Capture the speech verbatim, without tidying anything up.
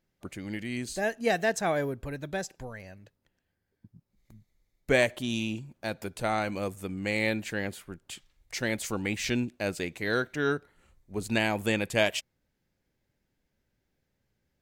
opportunities. That, yeah, that's how I would put it. The best brand. Becky, at the time of the man transfer transformation as a character, was now then attached